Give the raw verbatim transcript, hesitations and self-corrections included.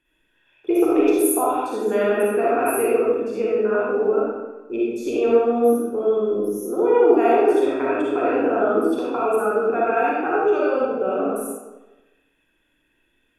Principalmente esportes, né? Mas até eu passei outro dia ali na rua e tinha uns, uns não eram velhos, tinha cara de quarenta anos, tinham pausado o trabalho e estavam jogando damas.